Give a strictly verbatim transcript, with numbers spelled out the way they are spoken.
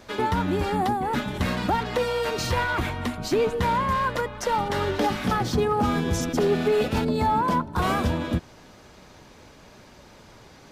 Love you, but being shy, she's never told you how she wants to be in your